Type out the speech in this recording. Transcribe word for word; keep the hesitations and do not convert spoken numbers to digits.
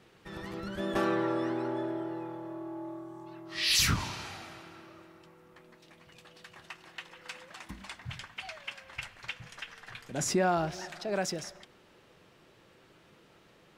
Gracias, muchas gracias.